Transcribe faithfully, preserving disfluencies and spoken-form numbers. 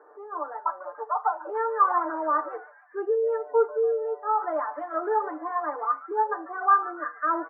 ไม่เอาอะไรมาวัดก็เคยเรื่องเอาอะไรมาวัดเนี่ยคือยิ่งเรื่องพูดที่ไม่ชอบเลยอ่ะเรื่องแล้วเรื่องมันแค่อะไรวะเรื่องมันแค่ว่ามึงอ่ะเอา